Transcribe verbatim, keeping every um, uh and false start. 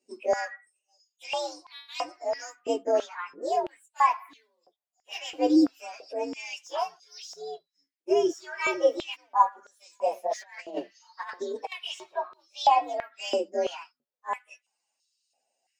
Because train and Onokedoya new spazio referită în centru și tensiunea devine a putut să-și desfășoare activitatea și propun trei ani în loc de doi ani. Atât.